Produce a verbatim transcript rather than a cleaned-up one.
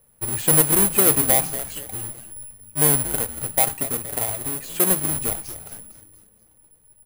Il sono grigio è di base scuro, mentre le parti ventrali sono grigiastre.